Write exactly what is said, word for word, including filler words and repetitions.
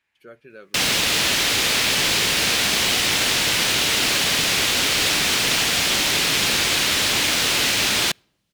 Constructed of